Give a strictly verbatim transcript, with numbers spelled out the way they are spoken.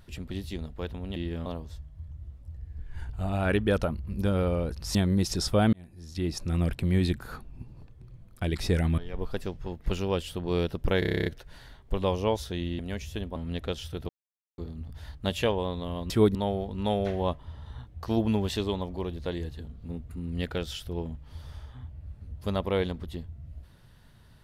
Очень позитивно, поэтому мне понравилось. А, ребята, э, вместе с вами здесь на Норки Мьюзик Алексей Романов. Я бы хотел пожелать, чтобы этот проект продолжался, и мне очень сегодня понравилось. Мне кажется, что это начало сегодня нового, нового клубного сезона в городе Тольятти. Мне кажется, что вы на правильном пути.